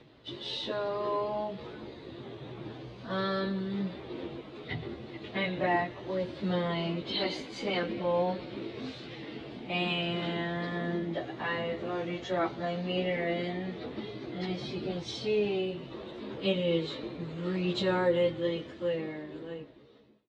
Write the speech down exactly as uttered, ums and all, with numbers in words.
So, um, I'm back with my test sample, and I've already dropped my meter in, and as you can see, it is retardedly clear.